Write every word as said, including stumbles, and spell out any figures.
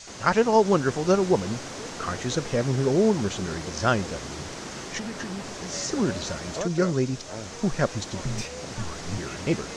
Not at all wonderful that a woman, conscious of having her own mercenary designs on you, should attribute similar designs to a young lady who happens to be your near neighbor.